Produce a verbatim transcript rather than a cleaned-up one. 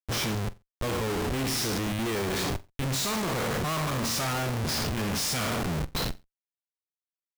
of obesity is, and some of the common signs and symptoms.